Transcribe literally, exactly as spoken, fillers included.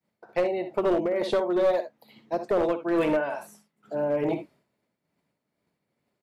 painted, put a little mesh over that. That's going to look really nice. Uh, and you